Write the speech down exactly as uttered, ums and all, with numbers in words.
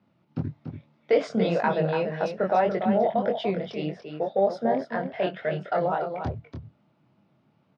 This new avenue has provided more opportunities for horsemen and patrons alike.